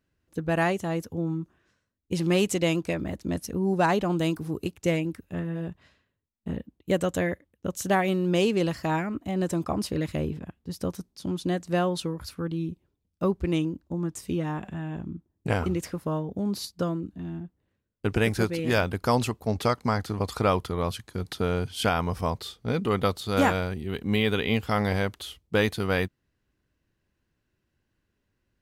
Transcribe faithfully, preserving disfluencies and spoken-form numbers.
De bereidheid om eens mee te denken met, met hoe wij dan denken, of hoe ik denk. Uh, uh, ja, dat, er, dat ze daarin mee willen gaan en het een kans willen geven. Dus dat het soms net wel zorgt voor die opening om het via, um, ja. in dit geval, ons dan uh, Het brengt het, ja, de kans op contact maakt het wat groter als ik het uh, samenvat. Hè? Doordat uh, ja. je meerdere ingangen hebt, beter weet.